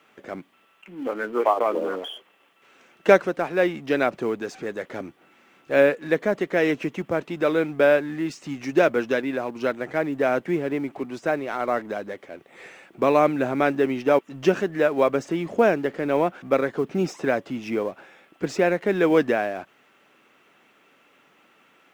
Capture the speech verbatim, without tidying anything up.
کاک فتحلای جەنابتەوە دەست پێ دەکەم. لە کاتێکا یەکێتی پارتی دەڵێن بە لیستی جودا بەشداری لە هەڵبژاردنەکانی داهاتووی هەرێمی کوردستانی عێراقدا دەکەن، بەڵام لە هەمان دەمیشدا جەخت لە وابەستەی خۆیان دەکەنەوە بە ڕێکەوتنی استراتیژیەوە. پرسیارەکە لەوەدایە